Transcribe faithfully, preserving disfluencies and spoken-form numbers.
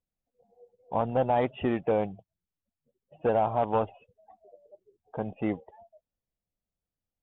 On the night she returned, Seraha was conceived.